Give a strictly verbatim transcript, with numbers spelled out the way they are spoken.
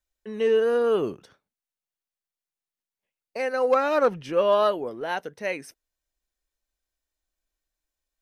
Nude. In a world of joy where laughter takes